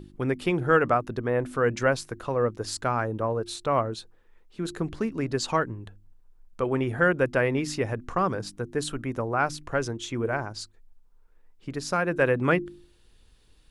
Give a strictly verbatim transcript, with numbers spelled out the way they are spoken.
When the king heard about the demand for a dress the color of the sky and all its stars, he was completely disheartened. But when he heard that Dionysia had promised that this would be the last present she would ask, he decided that it might